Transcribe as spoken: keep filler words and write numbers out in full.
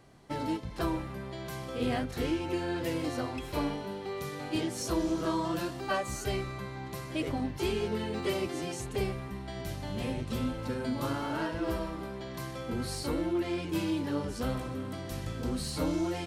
Du temps et intrigue les enfants. Ils sont dans le passé et continuent d'exister. Mais dites-moi alors, où sont les dinosaures? Où sont les